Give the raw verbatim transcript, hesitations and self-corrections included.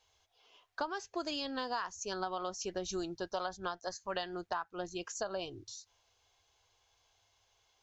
Com es podrien negar si en l'avaluació de juny totes les notes foren notables i excel·lents?